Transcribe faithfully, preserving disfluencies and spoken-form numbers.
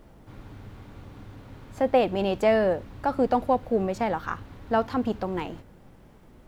State Manager ก็คือต้องควบคุมไม่ใช่เหรอคะแล้วทำผิดตรงไหน